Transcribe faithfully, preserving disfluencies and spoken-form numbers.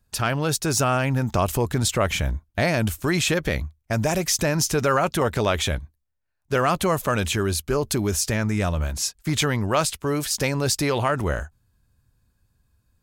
Timeless design and thoughtful construction, and free shipping, and that extends to their outdoor collection. Their outdoor furniture is built to withstand the elements, featuring rust-proof stainless steel hardware.